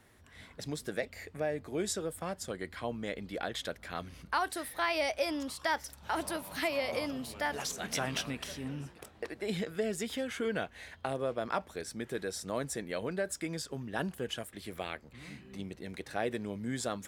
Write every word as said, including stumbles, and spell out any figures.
Es musste weg, weil größere Fahrzeuge kaum mehr in die Altstadt kamen. Autofreie Innenstadt, autofreie oh, Innenstadt. Lass mal sein, Schneckchen. Wäre sicher schöner. Aber beim Abriss Mitte des neunzehnten Jahrhunderts ging es um landwirtschaftliche Wagen, die mit ihrem Getreide nur mühsam